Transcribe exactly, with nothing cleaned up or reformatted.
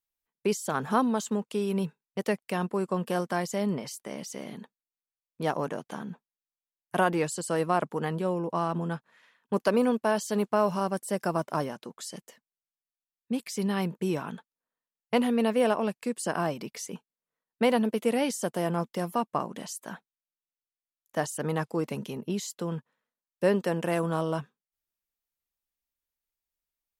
Pissaan hammasmukiini ja tökkään puikon keltaiseen nesteeseen. Ja odotan. Radiossa soi Varpunen jouluaamuna, mutta minun päässäni pauhaavat sekavat ajatukset. Miksi näin pian? Enhän minä vielä ole kypsä äidiksi. Meidänhän piti reissata ja nauttia vapaudesta. Tässä minä kuitenkin istun, pöntön reunalla,